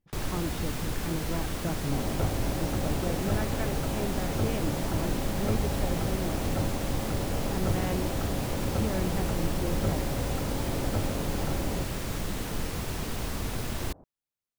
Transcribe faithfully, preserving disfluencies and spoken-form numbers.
conscious and kind of wrapped up in it. And then I kind of came back in, so I made the choice anyway. And then here in heaven is